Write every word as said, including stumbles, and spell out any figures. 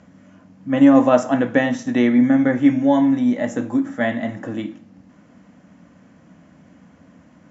Many of us on the bench today remember him warmly as a good friend and colleague.